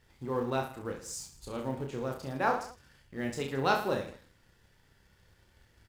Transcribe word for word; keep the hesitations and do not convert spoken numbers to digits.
your left wrist. So everyone put your left hand out. You're going to take your left leg.